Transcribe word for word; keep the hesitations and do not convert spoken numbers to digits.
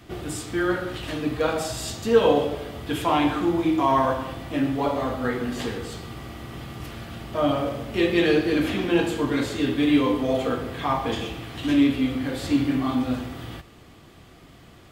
The spirit and the guts still define who we are and what our greatness is. Uh, in, in, a, in a few minutes, we're going to see a video of Walter Koppage. Many of you have seen him on the